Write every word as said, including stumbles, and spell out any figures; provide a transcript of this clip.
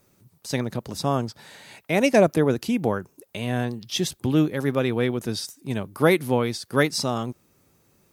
singing a couple of songs. And he got up there with a keyboard and just blew everybody away with his, you know, great voice, great song.